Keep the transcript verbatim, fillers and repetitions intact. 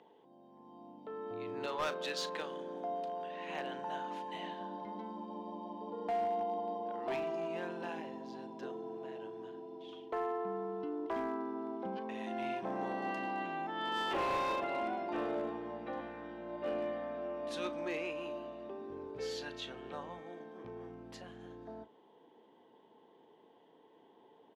You know I've just gone, had enough now. I realize it don't matter much anymore. Took me such a long